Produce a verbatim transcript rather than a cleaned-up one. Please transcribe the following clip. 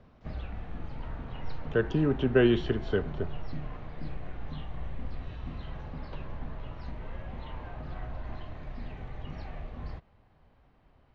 Какие у тебя есть рецепты?